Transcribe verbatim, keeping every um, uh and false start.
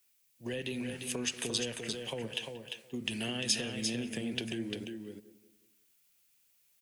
Redding first goes after the poet, who denies having anything to do with it.